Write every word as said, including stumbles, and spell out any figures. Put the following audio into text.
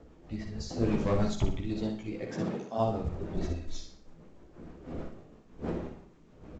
It is necessary for us to diligently accept all of the precepts.